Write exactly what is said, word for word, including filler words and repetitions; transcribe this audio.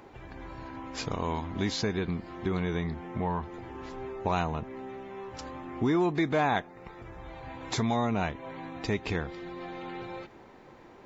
So at least they didn't do anything more violent. We will be back tomorrow night. Take care.